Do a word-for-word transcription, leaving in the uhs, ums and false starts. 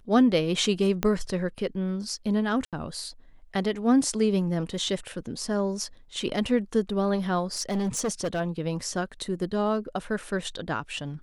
One day she gave birth to her kittens in an outhouse, and at once leaving them to shift for themselves, she entered the dwelling house and insisted on giving suck to the dog of her first adoption.